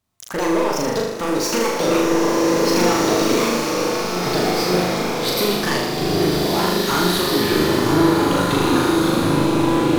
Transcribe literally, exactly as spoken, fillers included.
これは目をその一本に従っていない、従うことできないことですね。出理解というのは反則上の物事的なこと。